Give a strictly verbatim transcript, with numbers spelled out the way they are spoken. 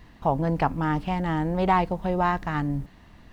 ขอเงินกลับมาแค่นั้นไม่ได้ก็ค่อยว่ากัน